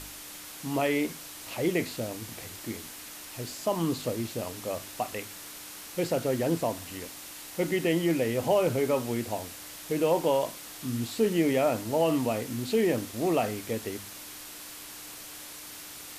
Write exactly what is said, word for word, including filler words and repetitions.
唔係體力上疲倦，係心水上嘅乏力。佢實在忍受唔住，佢決定要離開佢嘅會堂，去到一個唔需要有人安慰、唔需要人鼓勵嘅地方。